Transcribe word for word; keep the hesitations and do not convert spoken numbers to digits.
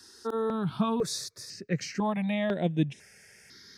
host extraordinaire of the